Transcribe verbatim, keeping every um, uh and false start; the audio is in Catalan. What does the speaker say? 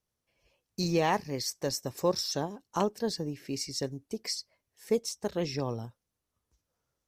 Hi ha restes de força altres edificis antics fets de rajola.